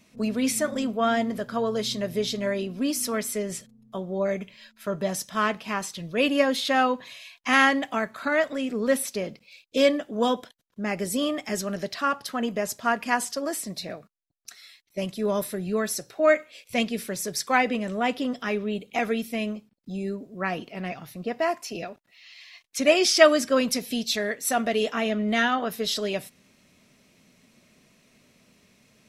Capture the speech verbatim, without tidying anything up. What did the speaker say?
We recently won the Coalition of Visionary Resources Award for Best Podcast and Radio Show, and are currently listed in Whelp Magazine as one of the top twenty best podcasts to listen to. Thank you all for your support. Thank you for subscribing and liking. I read everything you write, and I often get back to you. Today's show is going to feature somebody I am now officially a